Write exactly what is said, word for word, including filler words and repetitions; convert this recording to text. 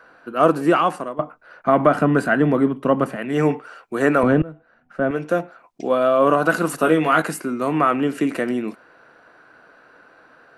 الارض دي عفره بقى، هقعد بقى اخمس عليهم واجيب التراب في عينيهم وهنا وهنا، فاهم انت؟ واروح داخل في طريق معاكس للي هم عاملين فيه الكمين.